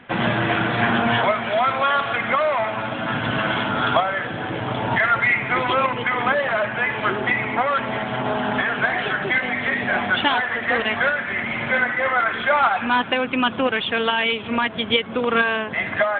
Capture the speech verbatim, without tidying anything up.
With one lap to go, but it's going to be too little too late, I think, for Steve Morgan. His extra communication to try to get Jersey. He's going to give it a shot. Asta e ultima tură și ăla e jumătate de tură.